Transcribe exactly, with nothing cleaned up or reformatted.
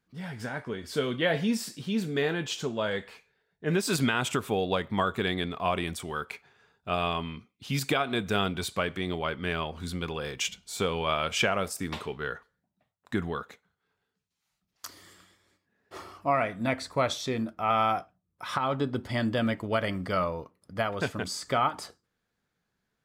Yeah, exactly. So yeah, he's he's managed to like, and this is masterful like marketing and audience work. Um, he's gotten it done despite being a white male who's middle-aged. So uh, shout out Stephen Colbert. Good work. All right, next question. Uh, how did the pandemic wedding go? That was from Scott.